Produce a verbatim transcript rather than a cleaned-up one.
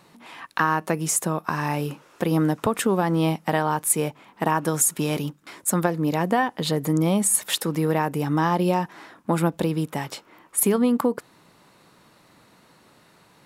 a takisto aj príjemné počúvanie relácie Radosť viery. Som veľmi rada, že dnes v štúdiu Rádia Mária môžeme privítať Silvinku.